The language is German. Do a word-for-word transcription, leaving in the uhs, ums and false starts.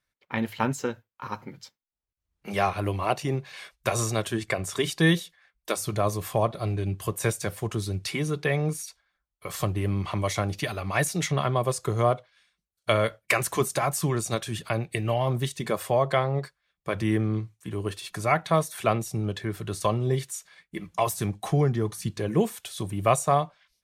eine Pflanze atmet. Ja, hallo Martin. Das ist natürlich ganz richtig, dass du da sofort an den Prozess der Photosynthese denkst. Von dem haben wahrscheinlich die allermeisten schon einmal was gehört. Äh, ganz kurz dazu, das ist natürlich ein enorm wichtiger Vorgang, bei dem, wie du richtig gesagt hast, Pflanzen mit Hilfe des Sonnenlichts eben aus dem Kohlendioxid der Luft sowie Wasser